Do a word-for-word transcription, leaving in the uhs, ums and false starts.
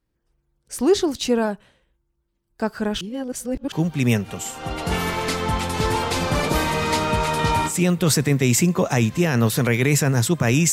Слышал вчера, как хорошо... Cumplimientos. ciento setenta y cinco haitianos regresan a su país